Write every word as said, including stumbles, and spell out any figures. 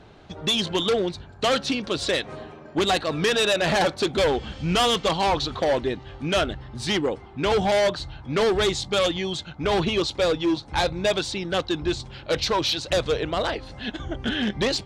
these balloons, thirteen percent. With like a minute and a half to go, none of the hogs are called in. None. Zero. No hogs, no raise spell used, no heal spell used. I've never seen nothing this atrocious ever in my life. This